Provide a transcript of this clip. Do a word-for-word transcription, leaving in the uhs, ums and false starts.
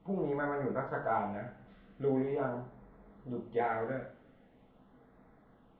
พรุ่งนี้มันมันอยู่ราชการนะรู้หรือยังหยุดยาวด้วย